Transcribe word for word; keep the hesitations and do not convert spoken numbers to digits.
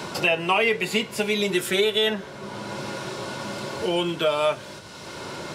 Der neue Besitzer will in die Ferien und äh,